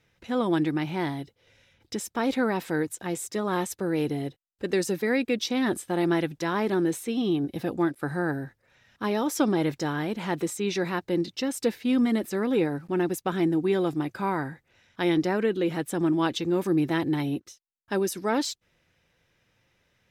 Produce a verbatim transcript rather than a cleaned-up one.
pillow under my head. Despite her efforts, I still aspirated, but there's a very good chance that I might have died on the scene if it weren't for her. I also might have died had the seizure happened just a few minutes earlier when I was behind the wheel of my car. I undoubtedly had someone watching over me that night. I was rushed